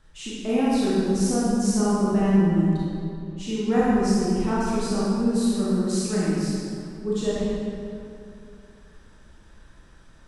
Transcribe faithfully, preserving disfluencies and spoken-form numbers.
She answered with sudden self-abandonment. She recklessly cast herself loose from the restraints which had